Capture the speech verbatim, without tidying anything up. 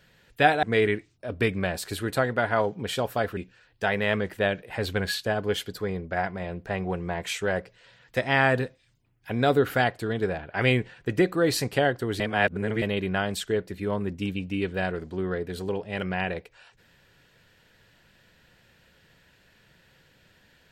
That made it a big mess, because we were talking about how Michelle Pfeiffer, dynamic that has been established between Batman, Penguin, Max Schreck, to add another factor into that. I mean, the Dick Grayson character was in the nineteen eighty-nine script. If you own the D V D of that or the Blu-ray, there's a little animatic.